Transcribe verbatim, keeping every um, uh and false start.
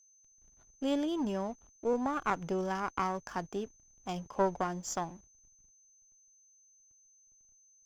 Lily Neo, Umar Abdullah Al Khatib, and Koh Guan Song.